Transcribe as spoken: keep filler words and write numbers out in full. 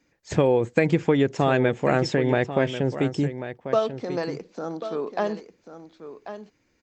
So thank you for your time and for answering my questions, Vicky. Welcome, Alessandro. And